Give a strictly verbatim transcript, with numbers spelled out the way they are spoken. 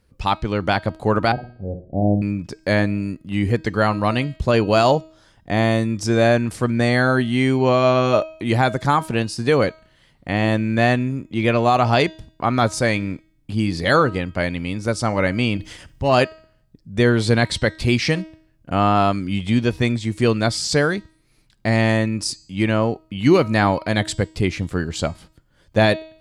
popular backup quarterback, and and you hit the ground running, play well, and then from there you uh, you have the confidence to do it, and then you get a lot of hype. I'm not saying he's arrogant by any means. That's not what I mean. But there's an expectation. Um, you do the things you feel necessary, and you know you have now an expectation for yourself that